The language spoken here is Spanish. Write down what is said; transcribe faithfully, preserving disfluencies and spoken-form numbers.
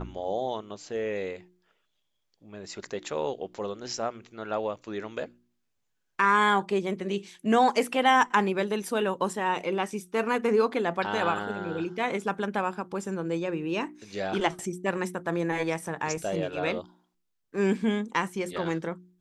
llamó, no se humedeció el techo o por dónde se estaba metiendo el agua, ¿pudieron ver? Ah, ok, ya entendí. No, es que era a nivel del suelo, o sea, en la cisterna, te digo que la parte de abajo de mi Ah, abuelita es la planta baja, pues, en donde ella vivía, y ya, la cisterna está también a, ella, a está ahí ese al nivel. lado, Ujú, así es como ya. entró.